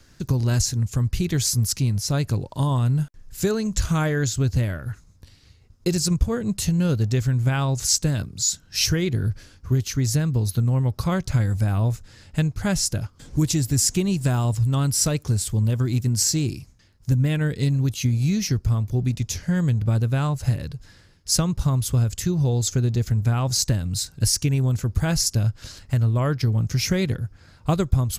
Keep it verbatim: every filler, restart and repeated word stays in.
lesson from Peterson Ski and Cycle on filling tires with air. It is important to know the different valve stems, Schrader, which resembles the normal car tire valve, and Presta, which is the skinny valve non-cyclists will never even see. The manner in which you use your pump will be determined by the valve head. Some pumps will have two holes for the different valve stems, a skinny one for Presta and a larger one for Schrader. Other pumps